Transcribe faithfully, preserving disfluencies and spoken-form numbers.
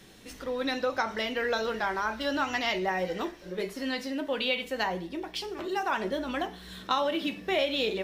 സ്ക്രൂവിന് എന്തോ കംപ്ലൈന്റ് ഉള്ളത് കൊണ്ടാണ്. ആദ്യമൊന്നും അങ്ങനെ അല്ലായിരുന്നു. വെച്ചിരുന്ന് വെച്ചിരുന്ന് പൊടിയടിച്ചതായിരിക്കും. പക്ഷെ നല്ലതാണ് ഇത്. നമ്മൾ ആ ഒരു ഹിപ്പ് ഏരിയയില്ലേ